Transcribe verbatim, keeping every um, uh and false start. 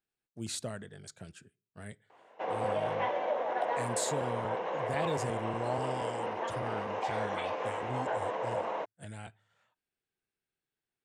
we started in this country, right? Um, and so that is a long-term journey that we are on. And I,